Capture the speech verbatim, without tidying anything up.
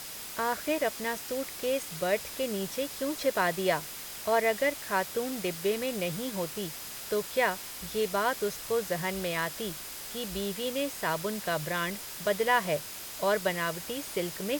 आखिर अपना suitcase birth के नीचे क्यों छिपा दिया, और अगर खातून डिब्बे में नहीं होती, तो क्या ये बात उसको ज़हन में आती, कि बीवी ने साबुन का ब्रांड बदला है, और बनावटी सिल्क में